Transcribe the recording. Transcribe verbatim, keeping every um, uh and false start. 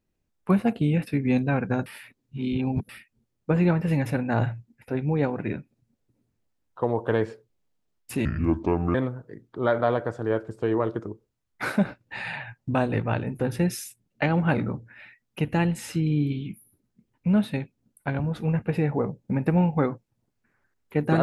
Pues aquí estoy bien, la verdad, y um, básicamente sin hacer nada. Estoy muy aburrido. ¿Cómo crees? Sí, yo también. Bueno, eh, la- da la casualidad que estoy igual que tú. vale, vale. Entonces, hagamos algo. ¿Qué tal si, no sé, hagamos una especie de juego? Inventemos un juego. ¿Qué tal?